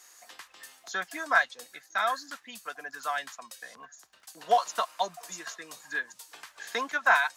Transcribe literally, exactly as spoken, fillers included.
So if you imagine, if thousands of people are going to design something, what's the obvious thing to do? Think of that